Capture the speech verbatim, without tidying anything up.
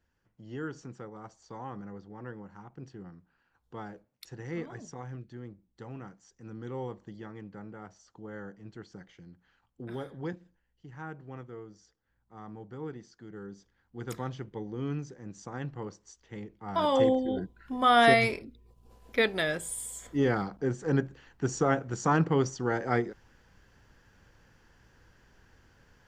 years since I last saw him, and I was wondering what happened to him. But today I Oh. saw him doing donuts in the middle of the Yonge and Dundas Square intersection. What with he had one of those uh, mobility scooters with a bunch of balloons and signposts ta uh, taped to Oh it. So my goodness. yeah, it's and it the sign the signposts, right? I